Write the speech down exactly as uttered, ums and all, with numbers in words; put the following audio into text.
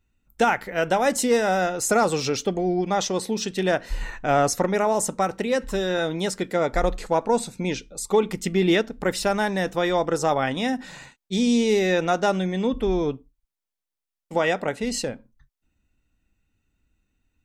Так, давайте сразу же, чтобы у нашего слушателя сформировался портрет, несколько коротких вопросов. Миш, сколько тебе лет, профессиональное твое образование и на данную минуту твоя профессия?